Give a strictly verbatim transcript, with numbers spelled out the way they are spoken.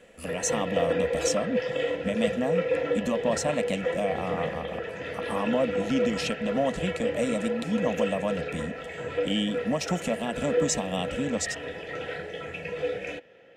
rassembleur de personnes, mais maintenant, il doit passer à la qualité, en, en, en mode leadership, de montrer que, hey, avec Guy, là, on va l'avoir notre pays. Et moi, je trouve qu'il a rentré un peu sa rentrée lorsqu'il